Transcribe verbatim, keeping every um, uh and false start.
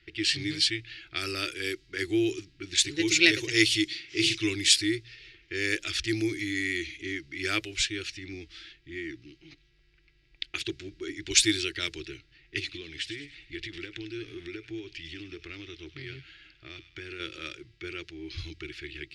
και συνείδηση, mm-hmm. αλλά ε, εγώ δυστυχώς έχω, έχει, έχει κλονιστεί ε, αυτή μου η, η, η άποψη, αυτή μου, η, αυτό που υποστήριζα κάποτε. Έχει κλονιστεί γιατί βλέπω ότι γίνονται πράγματα τα οποία mm-hmm. α, πέρα, α, πέρα από περιφερειακή